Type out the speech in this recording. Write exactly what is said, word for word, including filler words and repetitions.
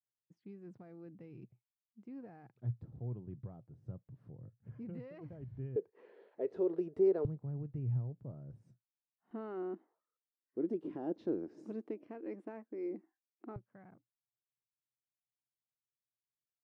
Jesus, why would they do that? I totally brought this up before. You did? I did. I totally did. I'm like, why would they help us? Huh. What did they catch us? What did they catch? Exactly. Oh, crap.